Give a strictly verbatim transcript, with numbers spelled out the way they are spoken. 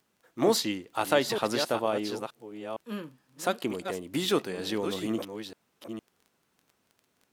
もし朝一外した場合を、うん、さっきも言ったように美女と野獣を乗りに来